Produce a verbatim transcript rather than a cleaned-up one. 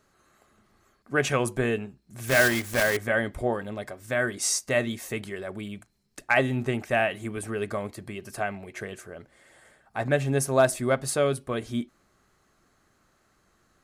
Rich Hill's been very, very, very important and like a very steady figure that we, I didn't think that he was really going to be at the time when we traded for him. I've mentioned this the last few episodes, but he